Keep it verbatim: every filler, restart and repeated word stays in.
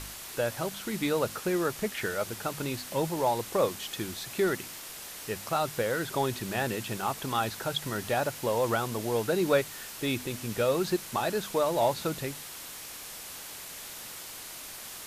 that helps reveal a clearer picture of the company's overall approach to security. If Cloudflare is going to manage and optimize customer data flow around the world anyway, the thinking goes it might as well also take